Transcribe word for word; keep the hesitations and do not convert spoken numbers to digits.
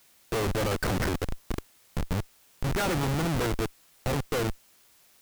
what our country is. You've got to remember that also